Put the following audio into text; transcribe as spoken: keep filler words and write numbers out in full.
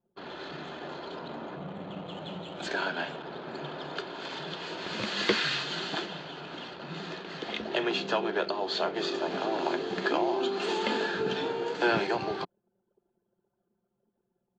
Let's go home, mate. And when she told me about the whole surrogacy thing, oh my God. Then we got more.